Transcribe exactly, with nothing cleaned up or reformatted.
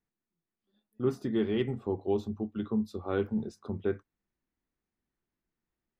Lustige Reden vor großem Publikum zu halten, ist komplett